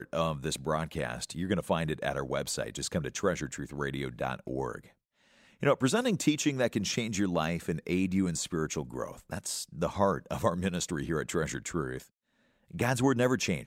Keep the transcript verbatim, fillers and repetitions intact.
of this broadcast, you're going to find it at our website. Just come to treasure truth radio dot org. You know, presenting teaching that can change your life and aid you in spiritual growth. That's the heart of our ministry here at Treasure Truth. God's Word never changes.